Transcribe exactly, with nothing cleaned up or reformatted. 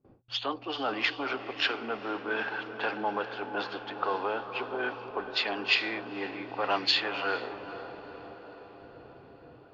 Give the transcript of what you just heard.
Stąd uznaliśmy, że potrzebne byłyby termometry bezdotykowe, żeby policjanci mieli gwarancję, że